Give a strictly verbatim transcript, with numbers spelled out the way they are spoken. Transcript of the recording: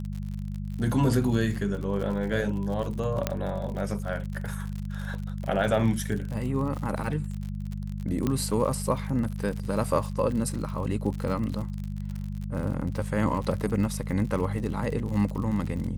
بيكون مزاجه جاي كده، اللي هو انا جاي النهارده، انا انا عايز اتعارك. انا عايز اعمل مشكله. ايوه عارف، بيقولوا السواقه الصح انك ت- تتلافى اخطاء الناس اللي حواليك والكلام ده. آه انت فاهم، او تعتبر نفسك ان انت الوحيد العاقل وهم كلهم مجانين.